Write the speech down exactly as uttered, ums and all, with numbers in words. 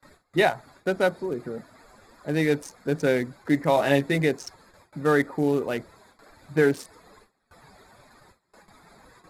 Yeah, that's absolutely true. I think it's that's a good call, and I think it's very cool that like there's